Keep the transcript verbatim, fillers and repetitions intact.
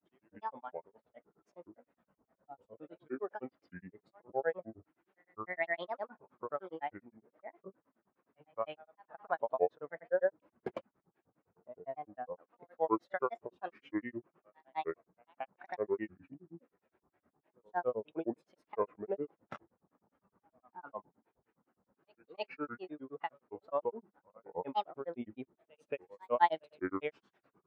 Make sure you have some